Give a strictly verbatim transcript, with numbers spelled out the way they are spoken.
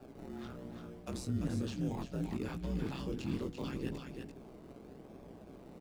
أرسلنا مجموعة لإحضار الحاجين الضحية.